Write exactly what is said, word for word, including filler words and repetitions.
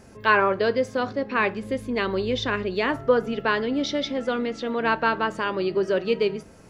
قرارداد ساخت پردیس سینمایی شهر یزد با زیربنای شش هزار متر مربع و سرمایه‌گذاری دویست